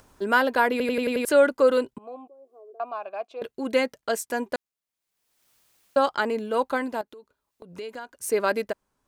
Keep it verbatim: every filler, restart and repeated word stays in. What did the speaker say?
मालगाडयो चड करून मुंबय हावड़ा मार्गाचेर उदेंत अस्तंत आनी लोखंड धातूक उद्देगांक सेवा दितात.